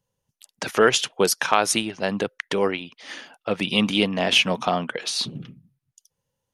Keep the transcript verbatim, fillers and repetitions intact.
The first was Kazi Lhendup Dorji of the Indian National Congress.